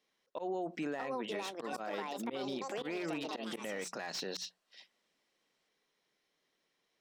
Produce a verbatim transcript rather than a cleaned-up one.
O O P languages provide many pre-written generic classes.